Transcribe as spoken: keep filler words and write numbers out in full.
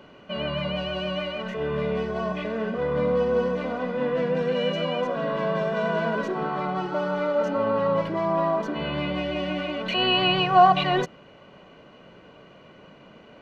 Options.